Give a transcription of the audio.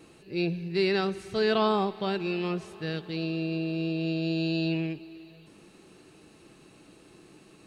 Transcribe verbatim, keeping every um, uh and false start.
اهدنا الصراط المستقيم